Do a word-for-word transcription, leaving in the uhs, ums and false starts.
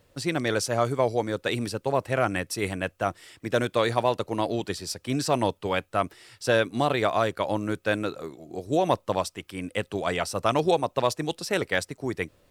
Siinä mielessä ihan hyvä huomio, että ihmiset ovat heränneet siihen, että mitä nyt on ihan valtakunnan uutisissakin sanottu, että se marja-aika on nyt huomattavastikin etuajassa, tai no huomattavasti, mutta selkeästi kuitenkin.